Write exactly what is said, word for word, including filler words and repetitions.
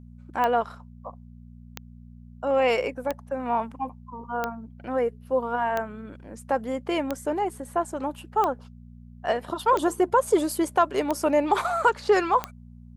Alors, ouais, exactement. Bon, pour, euh, ouais, pour euh, stabilité émotionnelle, c'est ça ce dont tu parles. Euh, franchement, je sais pas si je suis stable émotionnellement actuellement.